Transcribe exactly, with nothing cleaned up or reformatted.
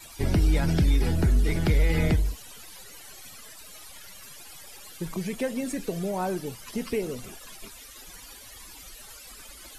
Escuché que alguien se tomó algo. ¿Qué pedo?